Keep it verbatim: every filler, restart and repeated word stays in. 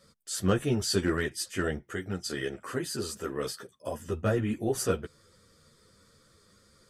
Smoking cigarettes during pregnancy increases the risk of the baby also